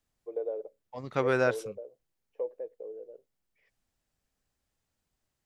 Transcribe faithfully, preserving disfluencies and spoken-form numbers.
Kabul ederdim. Onu kabul Net kabul edersin. ederdim. Çok net kabul ederdim.